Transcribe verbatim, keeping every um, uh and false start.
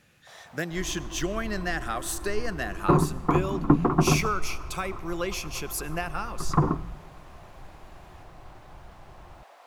then you should join in that house, stay in that house, and build church-type relationships in that house.